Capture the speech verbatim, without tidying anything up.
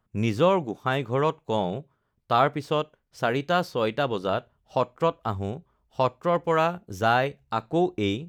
নিজৰ গোঁসাই ঘৰত কওঁ তাৰপিছত চাৰিটা ছয়টা বজাত সত্ৰত আহোঁ সত্ৰৰ পৰা যাই আকৌ এই